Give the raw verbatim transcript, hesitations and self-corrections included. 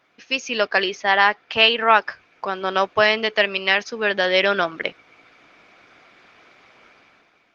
difícil localizar a K-Rock cuando no pueden determinar su verdadero nombre.